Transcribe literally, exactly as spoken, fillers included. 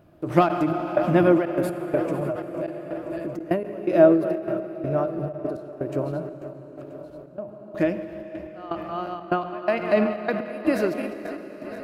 The pride never read the spiritual journal. Did anybody else not know the spiritual journal? No. Okay. Uh, uh, now, I, I, I believe this is